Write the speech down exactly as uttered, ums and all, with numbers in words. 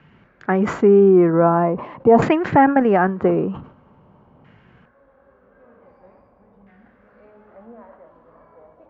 I see, right. They are same family, aren't they?